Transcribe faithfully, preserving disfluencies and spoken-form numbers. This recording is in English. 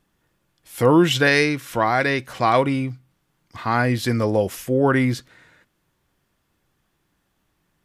Thursday, Friday, cloudy, highs in the low forties.